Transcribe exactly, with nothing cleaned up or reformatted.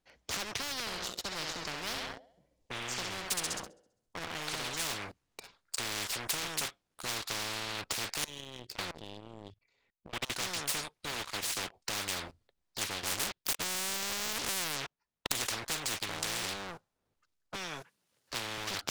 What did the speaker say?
단편을 추천하신다면 제목을 어, 알려주세요. 그 단편 작가가 데뷔작이 우리가 북한학교에 갈 수 없다면 이거거든? 음, 이게 단편작인데 음, 어,